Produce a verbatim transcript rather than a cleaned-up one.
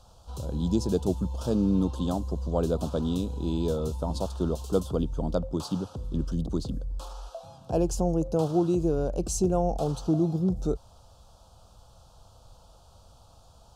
L'idée, c'est d'être au plus près de nos clients pour pouvoir les accompagner et euh, faire en sorte que leur club soit les plus rentables possible et le plus vite possible. Alexandre est un relais euh, excellent entre le groupe